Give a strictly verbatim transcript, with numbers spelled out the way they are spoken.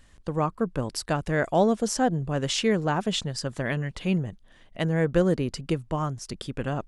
The Rockerbilts got there all of a sudden by the sheer lavishness of their entertainment and their ability to give bonds to keep it up.